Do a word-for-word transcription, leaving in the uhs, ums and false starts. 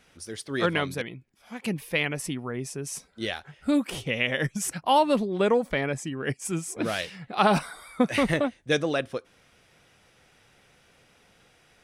There's three or of gnomes, them. I mean. Fucking fantasy races. Yeah. Who cares? All the little fantasy races. Right. Uh, They're the Leadfoot.